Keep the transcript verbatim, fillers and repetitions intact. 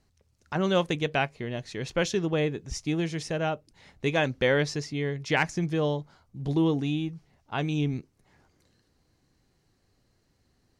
I don't know if they get back here next year, especially the way that the Steelers are set up. They got embarrassed this year. Jacksonville blew a lead. I mean,